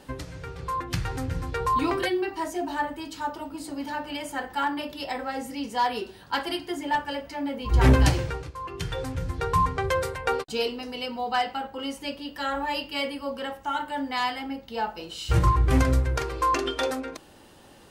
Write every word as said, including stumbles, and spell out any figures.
Ukraine में फंसे भारतीय छात्रों की सुविधा के लिए सरकार ने की एडवाइजरी जारी, अतिरिक्त जिला कलेक्टर ने दी जानकारी। जेल में मिले मोबाइल पर पुलिस ने की कार्रवाई, कैदी को गिरफ्तार कर न्यायालय में किया पेश।